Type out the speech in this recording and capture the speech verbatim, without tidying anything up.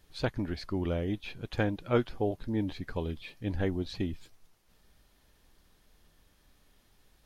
Secondary school age attend Oath Hall Community College in Haywards Heath.